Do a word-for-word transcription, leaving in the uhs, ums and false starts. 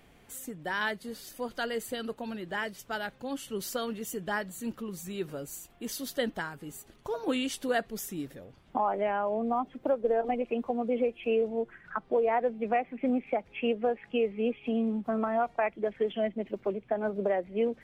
cidades, fortalecendo comunidades para a construção de cidades inclusivas e sustentáveis. Como isto é possível? Olha, o nosso programa ele tem como objetivo apoiar as diversas iniciativas que existem na maior parte das regiões metropolitanas do Brasil